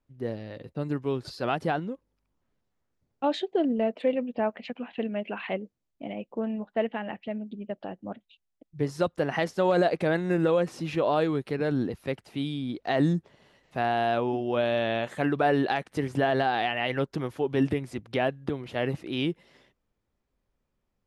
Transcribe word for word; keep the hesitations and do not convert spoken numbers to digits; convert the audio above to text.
ده ثاندر بولت سمعتي عنه؟ اه، شفت التريلر بتاعه، كان شكله فيلم هيطلع حلو. يعني هيكون مختلف عن الافلام الجديده بتاعت مارفل. بالظبط، انا حاسس ان هو لا كمان اللي هو السي جي اي وكده الافكت فيه قل. ف وخلوا بقى الاكترز لا لا يعني هينط من فوق بيلدينجز بجد ومش عارف ايه.